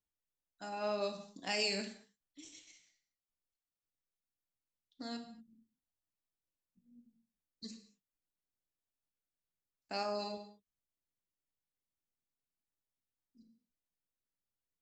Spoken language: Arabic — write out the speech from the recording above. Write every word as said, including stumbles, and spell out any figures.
اه ايوه. اه. اه.